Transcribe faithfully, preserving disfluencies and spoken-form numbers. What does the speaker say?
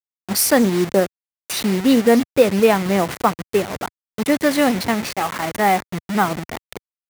剩余的体力跟电量没有放掉吧。我觉得这就很像小孩在胡闹的感觉。